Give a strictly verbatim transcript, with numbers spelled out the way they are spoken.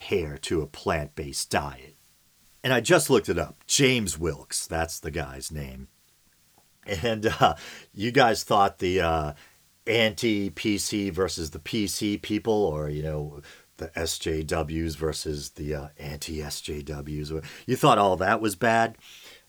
compare to a plant-based diet. And I just looked it up. James Wilks, that's the guy's name. And uh, you guys thought the uh, anti-P C versus the P C people, or, you know, the S J Ws versus the uh, anti-S J Ws. You thought all that was bad?